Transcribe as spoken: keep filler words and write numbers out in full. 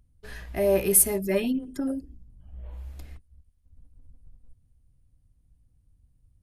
é, esse evento.